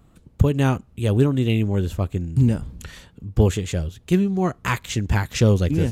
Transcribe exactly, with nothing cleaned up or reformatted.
putting out. Yeah, we don't need any more of this fucking no bullshit shows. Give me more action packed shows like yeah. this.